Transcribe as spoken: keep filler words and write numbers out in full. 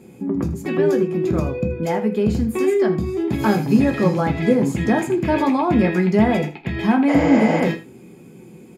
Stability control, navigation system. A vehicle like this doesn't come along every day. Come in and get it.